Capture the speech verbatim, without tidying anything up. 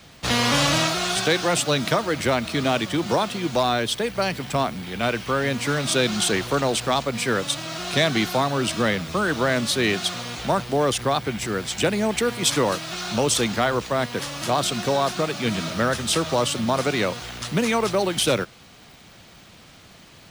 State Wrestling coverage on Q ninety-two brought to you by State Bank of Taunton, United Prairie Insurance Agency, Fernald's Crop Insurance, Canby Farmers Grain, Prairie Brand Seeds, Mark Morris Crop Insurance, Jenny O Turkey Store, Mosing Chiropractic, Dawson Co-op Credit Union, American Surplus in Montevideo, Minneota Building Center.